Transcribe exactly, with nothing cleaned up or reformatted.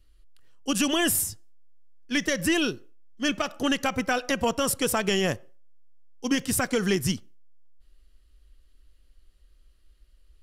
Ou du moins, il te dit, mais il pas connaît capital importance que ça gagne. Ou bien qui ça que le veut dire?